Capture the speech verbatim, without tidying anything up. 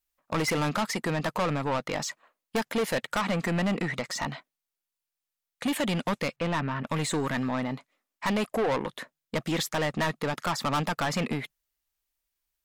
oli silloin kaksikymmentäkolmevuotias ja Clifford kaksikymmentäyhdeksän. Cliffordin ote elämään oli suurenmoinen. Hän ei kuollut ja pirstaleet näyttivät kasvavan takaisin yhteen.